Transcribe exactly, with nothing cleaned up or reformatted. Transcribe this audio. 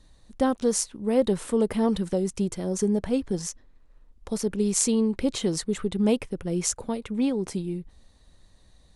Doubtless read a full account of those details in the papers, possibly seen pictures which would make the place quite real to you.